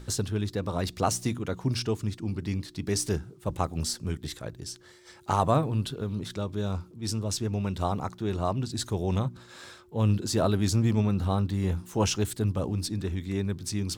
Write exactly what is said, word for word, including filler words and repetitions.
dass natürlich der Bereich Plastik oder Kunststoff nicht unbedingt die beste Verpackungsmöglichkeit ist. Aber, und ähm, ich glaube, wir wissen, was wir momentan aktuell haben, das ist Corona. Und Sie alle wissen, wie momentan die Vorschriften bei uns in der Hygiene bzw.